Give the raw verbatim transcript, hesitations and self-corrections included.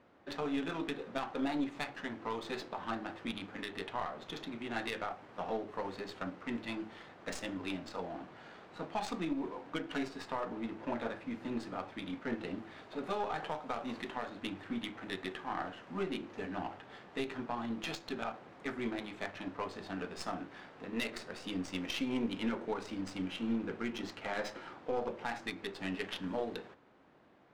I'll tell you a little bit about the manufacturing process behind my three D printed guitars, just to give you an idea about the whole process from printing, assembly, and so on. So possibly a good place to start would be to point out a few things about three D printing. So though I talk about these guitars as being three D printed guitars, really they're not. They combine just about every manufacturing process under the sun. The necks are C N C machined, the inner core C N C machined, the bridge is cast, all the plastic bits are injection molded.